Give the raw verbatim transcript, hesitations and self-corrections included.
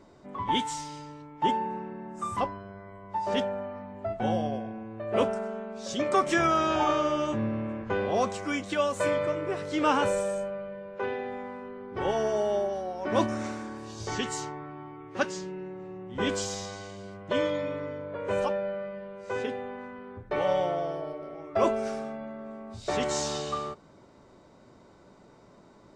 いち、に、さん、し、ご、ろく、深呼吸。大きく息を吸い込んで吐きます。ご、ろく、しち、はち、いち、に、さん、し、ご、ろく、しち。